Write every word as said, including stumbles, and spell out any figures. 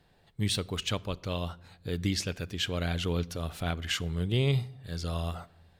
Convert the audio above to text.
műszakos csapata díszletet is varázsolt a Fabre Show mögé. Ez a